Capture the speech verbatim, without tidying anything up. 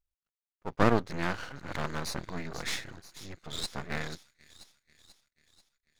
Po paru dniach rana zagoiła się, nie pozostawiając